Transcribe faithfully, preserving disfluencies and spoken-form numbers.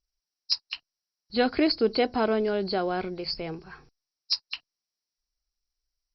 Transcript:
Jokristo te paro nyuol Jawar Desemba.